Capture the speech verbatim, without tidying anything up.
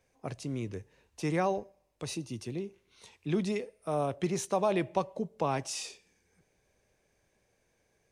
Артемиды, терял посетителей. Люди э, переставали покупать